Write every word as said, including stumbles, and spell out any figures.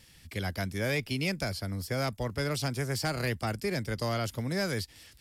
que la cantidad de quinientas anunciada por Pedro Sánchez es a repartir entre todas las comunidades.